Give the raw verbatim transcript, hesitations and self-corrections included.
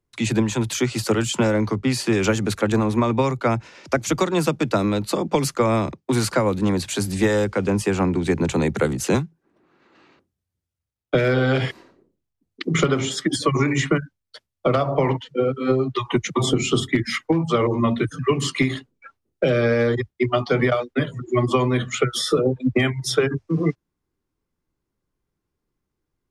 siedemdziesiąt trzy historyczne rękopisy, rzeźbę skradzioną z Malborka. Tak przekornie zapytam, co Polska uzyskała od Niemiec przez dwie kadencje rządów Zjednoczonej Prawicy? E, przede wszystkim stworzyliśmy raport e, dotyczący wszystkich szkód, zarówno tych ludzkich, e, jak i materialnych, wyrządzonych przez e, Niemcy